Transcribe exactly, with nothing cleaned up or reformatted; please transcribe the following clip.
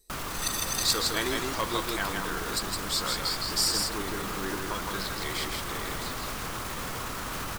So any public calendar business site is simply an agreed upon designation date.